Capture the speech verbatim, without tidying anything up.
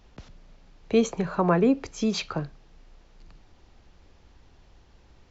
песня hammali птичка